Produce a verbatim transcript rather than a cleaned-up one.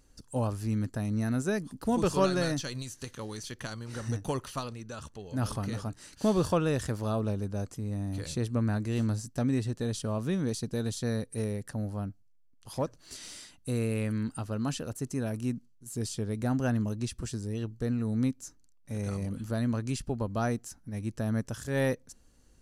אוהבים את העניין הזה. כמו בכל... חוץ אולי מהצ'ייניז טקאווייז שקיימים גם בכל כפר נידח פה. נכון, נכון. כמו בכל חברה אולי לדעתי, שיש בה מהגרים, אז תמיד יש את אלה שאוהבים, ויש את אלה שכמובן פחות. אבל מה שרציתי להגיד, זה שלגמרי אני מרגיש פה שזה עיר בינלאומית, ואני מרגיש פה בבית, אני אגיד את האמת, אחרי